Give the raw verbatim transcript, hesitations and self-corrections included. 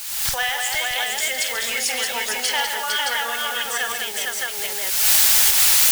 Plastic, and since we're using it over Teflon, we're going to need something that's